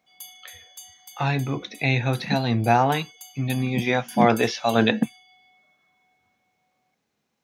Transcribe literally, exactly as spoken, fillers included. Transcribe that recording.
I booked a hotel in Bali, Indonesia for this holiday.